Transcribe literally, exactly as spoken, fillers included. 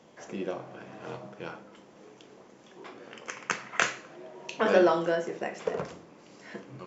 sleep it out uh yeah. What's the longest you've like slept?